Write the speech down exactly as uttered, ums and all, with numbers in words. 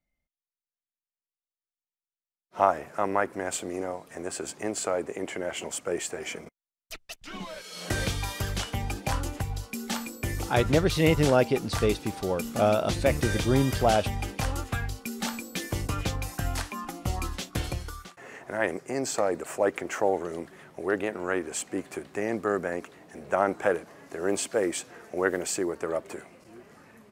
Hi, I'm Mike Massimino, and this is Inside the International Space Station. I'd never seen anything like it in space before. Uh, effective, the green flash. And I am inside the flight control room, and we're getting ready to speak to Dan Burbank and Don Pettit. They're in space, and we're going to see what they're up to.